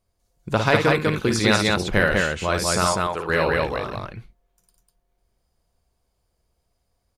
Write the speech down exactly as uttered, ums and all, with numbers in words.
The Highcombe Ecclesiastical Parish lies south of the railway line.